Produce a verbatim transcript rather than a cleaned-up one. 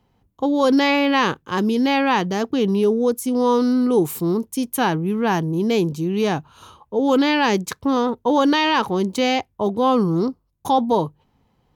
Owó náírà, àmì náírà àdápè ní owó tí wọ́n ń lò fún títà-rírà ní Nàìjíríà. Owó náírà kan owó náírà kan jẹ́ ọgọ́rùn-ún kọ́bọ̀